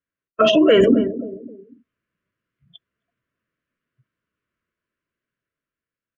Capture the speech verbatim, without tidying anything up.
Gosto mesmo.